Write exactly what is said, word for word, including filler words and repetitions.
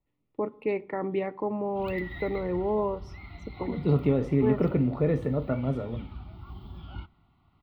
porque cambia como el tono de voz, se pone Eso te iba a decir, yo creo que en fuerte. mujeres se nota más aún.